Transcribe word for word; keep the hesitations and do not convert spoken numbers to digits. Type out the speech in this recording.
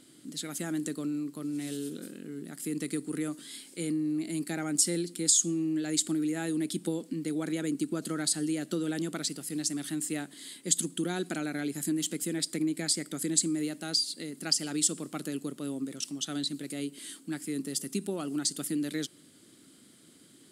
desgraciadamente con, con el, el accidente que ocurrió en, en Carabanchel, que es un, la disponibilidad de un equipo de guardia veinticuatro horas al día todo el año para situaciones de emergencia estructural, para la realización de inspecciones técnicas y actuaciones inmediatas eh, tras el aviso por parte del Cuerpo de Bomberos. Como saben, siempre que hay un accidente de este tipo o alguna situación de riesgo,